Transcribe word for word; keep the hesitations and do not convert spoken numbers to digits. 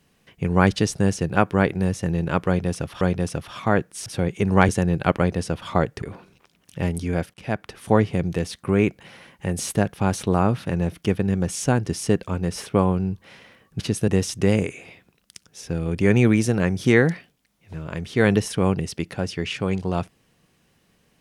In righteousness and uprightness and in uprightness of uprightness of hearts, sorry, in righteousness and in uprightness of heart too. And you have kept for him this great and steadfast love, and have given him a son to sit on his throne, which is this day. So the only reason I'm here, you know, I'm here on this throne is because you're showing love.